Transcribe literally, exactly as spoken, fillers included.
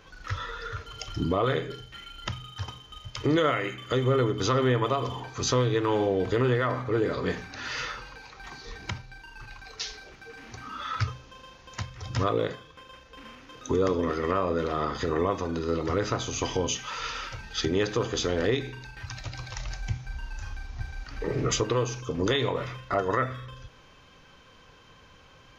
Vale. Ay, ay, vale, pensaba que me había matado. Pensaba que no, que no llegaba, pero he llegado bien. Vale. Cuidado con las granadas de la, que nos lanzan desde la maleza, esos ojos siniestros que se ven ahí. Y nosotros, como game over, a correr.